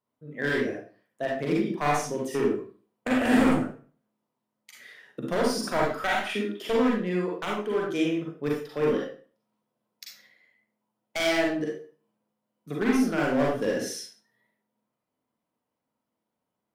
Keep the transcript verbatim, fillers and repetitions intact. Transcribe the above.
area. That may be possible too. The post is called Crapshoot Killer New Outdoor Game with Toilet. And the reason I love this